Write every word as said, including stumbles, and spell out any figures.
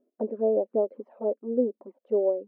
Andrea felt his heart leap with joy.